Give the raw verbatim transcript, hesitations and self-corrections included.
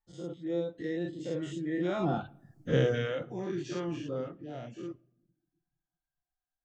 satıyor, devlet işlemesi veriyor ama e, onu hiç sormuşlar. Yani çok